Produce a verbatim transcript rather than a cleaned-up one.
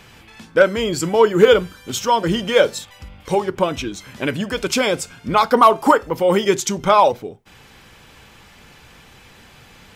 That means the more you hit him, the stronger he gets. Pull your punches, and if you get the chance, knock him out quick before he gets too powerful.